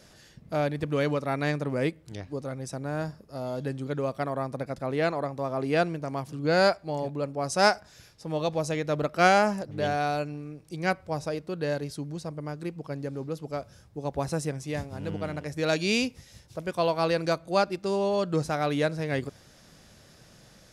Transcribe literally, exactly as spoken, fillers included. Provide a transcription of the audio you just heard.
Uh, nitip doanya buat Rana yang terbaik, yeah. buat Rana di sana uh, dan juga doakan orang terdekat kalian, orang tua kalian, minta maaf juga mau yeah. bulan puasa, semoga puasa kita berkah. Amin. Dan ingat puasa itu dari subuh sampai maghrib, bukan jam dua belas buka buka puasa siang-siang. Anda hmm. bukan anak S D lagi, tapi kalau kalian gak kuat itu dosa kalian, saya gak ikut.